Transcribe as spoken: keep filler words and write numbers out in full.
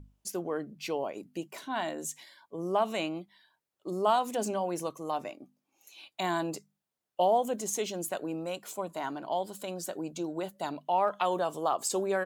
the word joy, because loving, love doesn't always look loving. And all the decisions that we make for them and all the things that we do with them are out of love. So we are